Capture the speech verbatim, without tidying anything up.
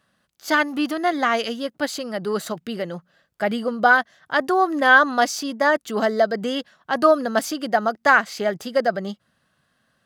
ꯆꯥꯟꯕꯤꯗꯨꯅ ꯂꯥꯏ ꯑꯌꯦꯛꯄꯁꯤꯡ ꯑꯗꯨ ꯁꯣꯛꯄꯤꯒꯅꯨ! ꯀꯔꯤꯒꯨꯝꯕ ꯑꯗꯣꯝꯅ ꯃꯁꯤꯗ ꯆꯨꯍꯜꯂꯕꯗꯤ, ꯑꯗꯣꯝꯅ ꯃꯁꯤꯒꯤꯗꯃꯛꯇ ꯁꯦꯜ ꯊꯤꯒꯗꯕꯅꯤ꯫